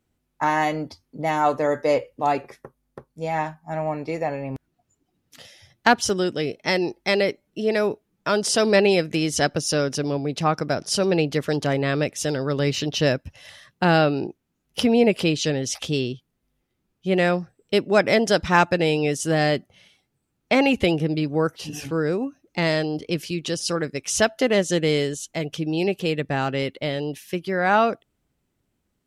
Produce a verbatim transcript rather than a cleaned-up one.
And now they're a bit like, yeah, I don't want to do that anymore. Absolutely. And, and it, you know, on so many of these episodes, and when we talk about so many different dynamics in a relationship, um, communication is key. You know, it, what ends up happening is that anything can be worked mm-hmm. through. And if you just sort of accept it as it is and communicate about it and figure out